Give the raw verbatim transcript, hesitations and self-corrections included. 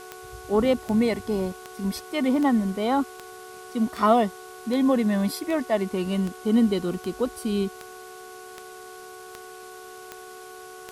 올해 봄에 이렇게 지금 식재를 해놨는데요. 지금 가을, 내일 모레면 십이월 달이 되긴, 되는데도 이렇게 꽃이